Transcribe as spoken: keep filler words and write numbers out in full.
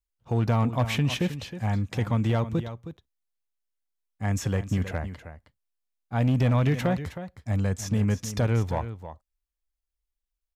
Hold down Option Shift and click on the output and select New Track. I need an audio track and let's name it Stutter Walk.